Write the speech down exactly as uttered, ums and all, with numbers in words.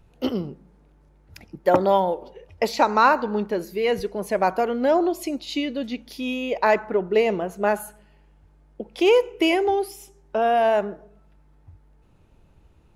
Então, não, é chamado muitas vezes de conservatório não no sentido de que há problemas, mas o que temos... Uh,